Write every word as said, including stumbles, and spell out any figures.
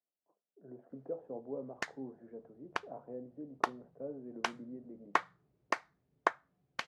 Le sculpteur sur bois Marko Jujatović a réalisé l'iconostase et le mobilier de l'église.